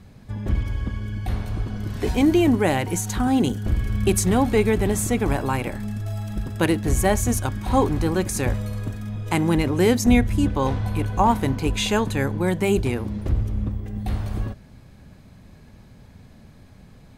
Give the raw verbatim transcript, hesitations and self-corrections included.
The Indian Red is tiny. It's no bigger than a cigarette lighter, but it possesses a potent elixir. And when it lives near people, it often takes shelter where they do.